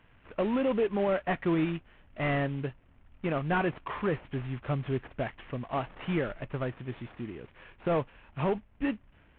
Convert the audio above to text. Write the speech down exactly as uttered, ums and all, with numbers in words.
a little bit more echoey and, you know, not as crisp as you've come to expect from us here at Device Edition Studios. So I hope it